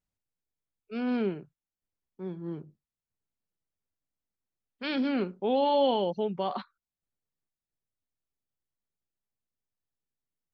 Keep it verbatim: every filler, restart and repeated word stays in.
うん。うんうん。うんうん。おー、本場。